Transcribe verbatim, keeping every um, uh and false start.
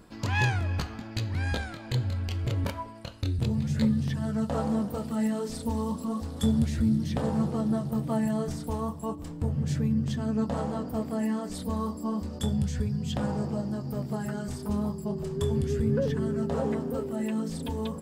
Om Shrim Sharabana Babaya Swaha.